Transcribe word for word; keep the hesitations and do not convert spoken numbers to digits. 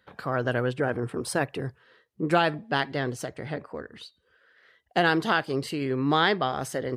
car that I was driving from Sector and drive back down to Sector headquarters. And I'm talking to my boss at